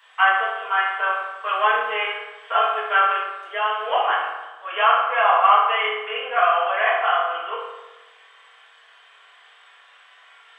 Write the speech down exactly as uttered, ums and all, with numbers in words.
I thought to myself, well, one day something about a young woman or young girl out there in Bingo or wherever will look